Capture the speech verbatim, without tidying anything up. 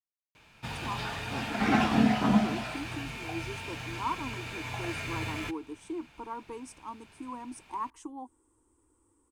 However, Prince's noises that not only take place right on board the ship, but are based on the Q M's actual